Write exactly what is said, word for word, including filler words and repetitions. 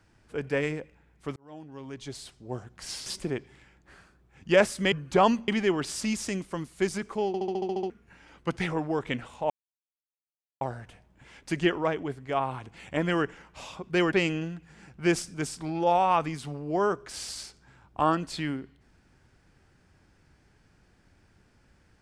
a day for their own religious works. Did it? Yes, maybe dumb, maybe they were ceasing from physical, but they were working hard to get right with God. And they were they were putting this, this law, these works onto